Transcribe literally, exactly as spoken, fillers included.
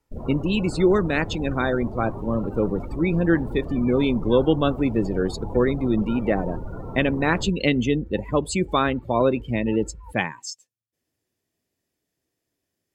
Indeed is your matching and hiring platform with over three hundred fifty million global monthly visitors, according to Indeed data, and a matching engine that helps you find quality candidates fast.